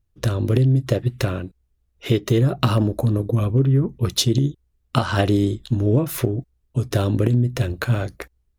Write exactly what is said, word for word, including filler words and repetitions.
otambure mita bitaano. Hetera aha mukono gwa buryo okiri ahari muwafu otambure mita nkaaga.